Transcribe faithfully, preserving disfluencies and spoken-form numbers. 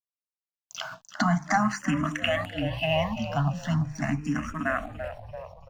Dyweda wrthi fod gen i hen ddigon o ffrindiau, diolch yn fawr.